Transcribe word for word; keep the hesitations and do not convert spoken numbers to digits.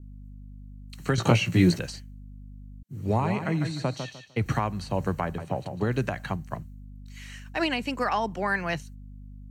First question for you is this. Why, Why are you are such, such a problem solver by default? Where did that come from? I mean, I think we're all born with